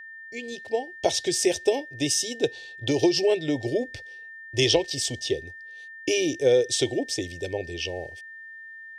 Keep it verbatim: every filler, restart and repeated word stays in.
uniquement parce que certains décident de rejoindre le groupe des gens qui soutiennent. Et euh, ce groupe, c'est évidemment des gens